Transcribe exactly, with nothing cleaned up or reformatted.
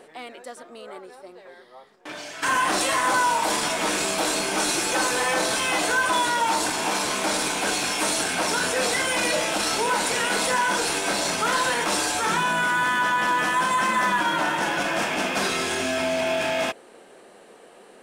and it doesn't mean anything.